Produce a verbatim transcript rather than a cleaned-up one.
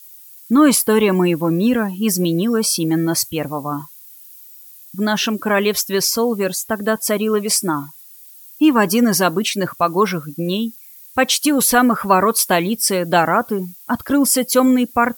Но история моего мира изменилась именно с первого. В нашем королевстве Солверс тогда царила весна. И в один из обычных погожих дней, почти у самых ворот столицы Дораты, открылся темный портал,